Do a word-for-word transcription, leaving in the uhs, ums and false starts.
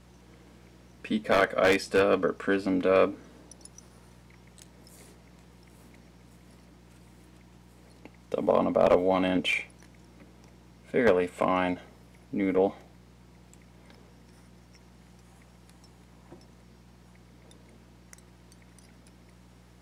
Peacock Ice Dub or Prism Dub. Dub on about a one inch, fairly fine noodle.